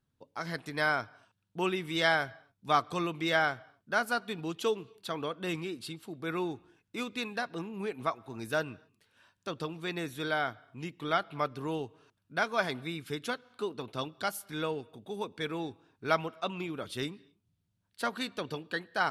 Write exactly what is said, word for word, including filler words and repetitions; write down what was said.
Argentina, Bolivia và Colombia đã ra tuyên bố chung, trong đó đề nghị chính phủ Peru ưu tiên đáp ứng nguyện vọng của người dân. Tổng thống Venezuela Nicolás Maduro đã gọi hành vi phế truất cựu Tổng thống Castillo của Quốc hội Peru là một âm mưu đảo chính. Trong khi Tổng thống cánh tả